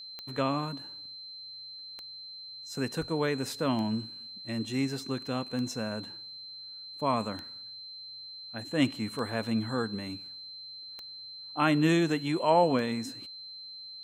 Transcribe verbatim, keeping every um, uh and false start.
of God? So they took away the stone, and Jesus looked up and said, Father, I thank you for having heard me. I knew that you always